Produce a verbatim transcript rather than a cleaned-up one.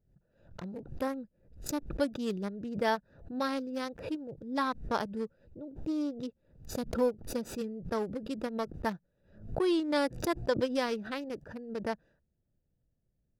ꯑꯃꯨꯛꯇꯪ ꯆꯠꯄꯒꯤ ꯂꯝꯕꯤꯗ ꯃꯥꯏꯜ ꯌꯥꯡꯈꯩꯃꯨꯛ ꯂꯥꯞꯄ ꯑꯗꯨ ꯅꯨꯡꯇꯤꯒꯤ ꯆꯠꯊꯣꯛ ꯆꯠꯁꯤꯟ ꯇꯧꯕꯒꯤꯗꯃꯛꯇ ꯀꯨꯏꯅ ꯆꯠꯇꯕ ꯌꯥꯏ ꯍꯥꯏꯅ ꯈꯟꯕꯗ